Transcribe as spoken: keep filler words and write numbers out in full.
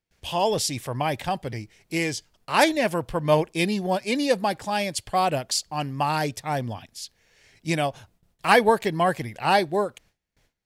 policy for my company is I never promote anyone, any of my clients' products on my timelines. You know, I work in marketing. I work